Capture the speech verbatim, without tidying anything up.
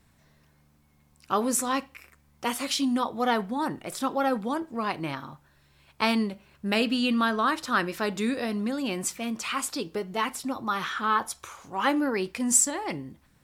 I was like, that's actually not what I want. It's not what I want right now. And maybe in my lifetime, if I do earn millions, fantastic, but that's not my heart's primary concern.